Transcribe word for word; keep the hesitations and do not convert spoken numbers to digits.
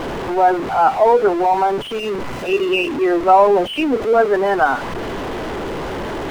was an older woman. She's eighty-eight years old, and she wasn't in a